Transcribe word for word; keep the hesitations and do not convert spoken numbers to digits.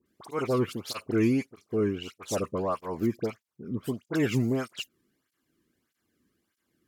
Agora vamos começar por aí, para depois passar a palavra ao Vítor. No fundo, três momentos